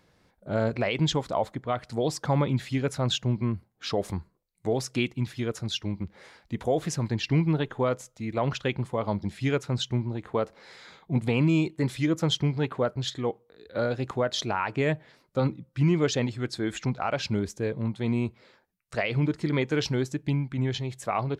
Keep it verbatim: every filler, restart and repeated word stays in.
äh, Leidenschaft aufgebracht, was kann man in vierundzwanzig Stunden schaffen? Was geht in vierundzwanzig Stunden? Die Profis haben den Stundenrekord, die Langstreckenfahrer haben den vierundzwanzig-Stunden-Rekord. Und wenn ich den vierundzwanzig-Stunden-Rekord schla- äh, Rekord schlage, dann bin ich wahrscheinlich über zwölf Stunden auch der Schnellste. Und wenn ich dreihundert Kilometer der Schnellste bin, bin ich wahrscheinlich zweihundert